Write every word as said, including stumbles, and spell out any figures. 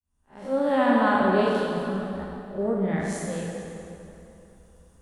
I feel that I'm not waking from an ordinary sleep.